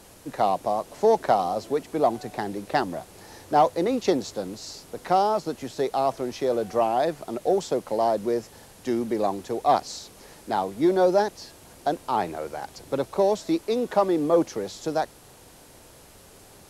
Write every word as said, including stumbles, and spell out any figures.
car park for cars which belong to Candid Camera. Now, in each instance, the cars that you see Arthur and Sheila drive and also collide with do belong to us. Now, you know that, and I know that. But of course, the incoming motorists to that